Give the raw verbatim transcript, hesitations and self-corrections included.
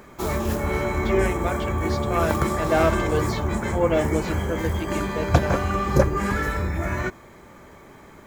During much of this time and afterwards, Porter was a prolific inventor.